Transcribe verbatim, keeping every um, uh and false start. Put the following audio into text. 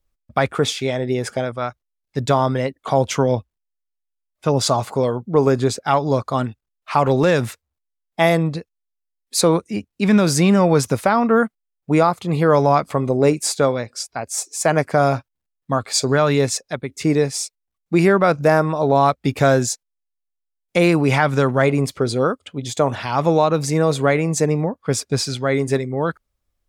by Christianity as kind of a the dominant cultural, philosophical, or religious outlook on how to live. And so e- even though Zeno was the founder, we often hear a lot from the late Stoics. That's Seneca, Marcus Aurelius, Epictetus. We hear about them a lot because A, we have their writings preserved. We just don't have a lot of Zeno's writings anymore, Chrysippus' writings anymore.